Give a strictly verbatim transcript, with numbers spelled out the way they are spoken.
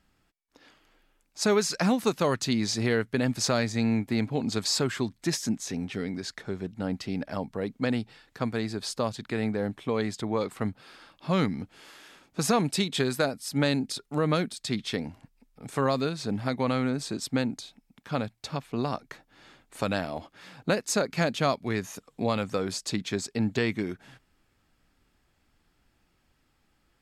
So as health authorities here have been emphasising the importance of social distancing during this covid nineteen outbreak, many companies have started getting their employees to work from home. For some teachers, that's meant remote teaching. For others and Hagwon owners, it's meant kind of tough luck for now. Let's uh, catch up with one of those teachers in Daegu.